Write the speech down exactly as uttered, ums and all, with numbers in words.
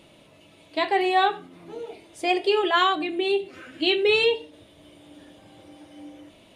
क्या कर रही हो आप? सेल क्यों? लाओ, गिव मी, गिव मी।